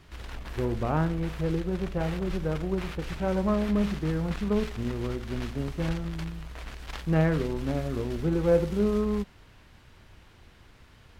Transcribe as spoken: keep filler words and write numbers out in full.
Go Bonnie, Kelly with a Charlie with a double with a second child, a mom went to beer, went to low, to your words in his nation. Narrow, narrow, Willie wear the blue.